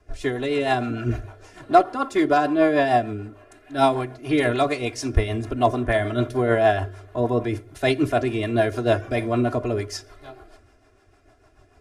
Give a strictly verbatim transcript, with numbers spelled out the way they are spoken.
purely. Um, not not too bad now. Um, no, here, a lot of aches and pains, but nothing permanent. We're uh, all will be fighting fit again now for the big one in a couple of weeks.